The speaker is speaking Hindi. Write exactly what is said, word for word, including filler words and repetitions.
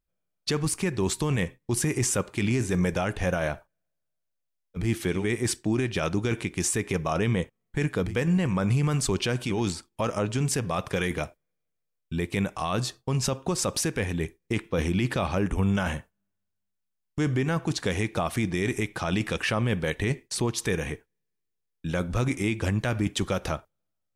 जब उसके दोस्तों ने उसे इस सब के लिए जिम्मेदार ठहराया। अभी फिर वे इस पूरे जादूगर के किस्से के बारे में फिर कभी बेन ने मन ही मन सोचा कि रोज और अर्जुन से बात करेगा, लेकिन आज उन सबको सबसे पहले एक पहेली का हल ढूंढना है। वे बिना कुछ कहे काफी देर एक खाली कक्षा में बैठे सोचते रहे। लगभग एक घंटा बीत चुका था।